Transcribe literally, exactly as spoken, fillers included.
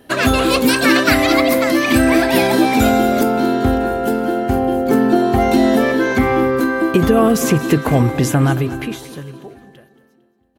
Idag sitter kompisarna vid pysselbordet.